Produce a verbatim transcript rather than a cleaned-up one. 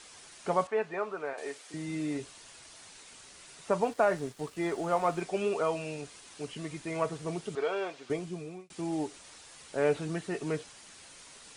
acaba perdendo, né, esse, essa vantagem, porque o Real Madrid, como é um, um time que tem uma torcida muito grande, vende muito é, suas